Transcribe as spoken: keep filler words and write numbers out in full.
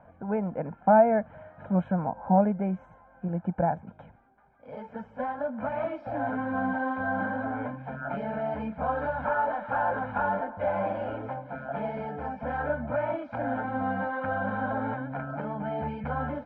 Wind and Fire, slušamo Holidays ili ti praznike. It's a celebration. Get ready for the holla, holla, holidays. It is a celebration. So baby, don't just